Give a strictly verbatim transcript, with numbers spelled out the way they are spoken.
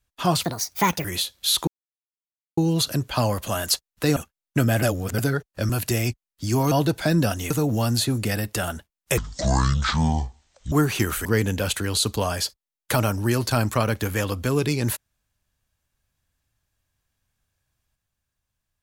hospitals, factories, schools, and power plants. They know, no matter whether time of day, you'll all depend on you, the ones who get it done. At Grainger, we're here for great industrial supplies. Count on real-time product availability and